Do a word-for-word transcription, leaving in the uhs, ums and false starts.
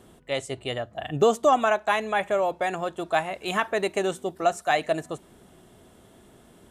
कैसे किया जाता है। दोस्तों हमारा काइनमास्टर ओपन हो चुका है। यहाँ पे देखिए दोस्तों प्लस का आइकन, इसको